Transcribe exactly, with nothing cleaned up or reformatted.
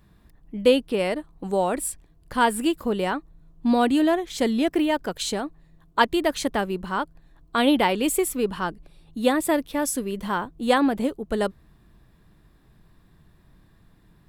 day care, wards, खाजगी खोल्या, modular शल्यक्रिया कक्ष, अतिदक्षता विभाग आणि डायलिसिस विभाग यांसारख्या सुविधा यामध्ये उपलब्ध